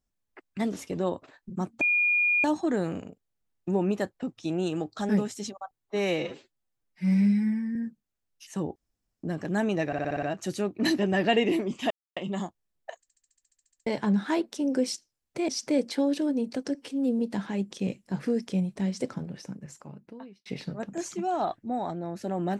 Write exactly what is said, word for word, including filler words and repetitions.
なんですけど、マッターホルンを見たときにもう感動してしまって、はい、へー、そうなんか涙がちょちょなんか流れるみたいな。であのハイキングしてして頂上に行ったときに見た背景あ風景に対して感動したんですか？どういうシチュエーションだったんですか？私はもうあのそのマッ